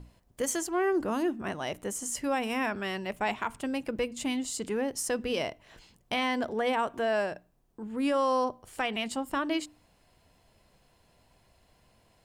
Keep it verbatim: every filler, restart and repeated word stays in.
this is where I'm going with my life. This is who I am. And if I have to make a big change to do it, so be it. And lay out the real financial foundation.